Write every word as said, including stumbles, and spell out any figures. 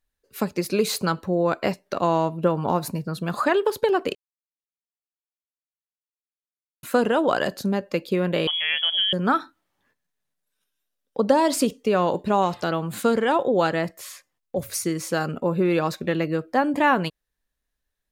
faktiskt lyssna på ett av de avsnitten som jag själv har spelat in förra året, som hette Q and A. Och där sitter jag och pratar om förra årets off-season och hur jag skulle lägga upp den träningen.